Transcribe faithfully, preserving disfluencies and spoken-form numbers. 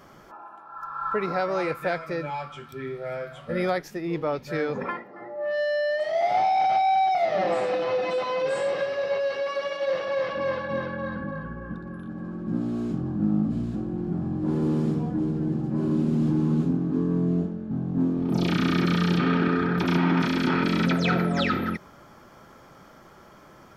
pretty heavily affected. And he likes the EBow too.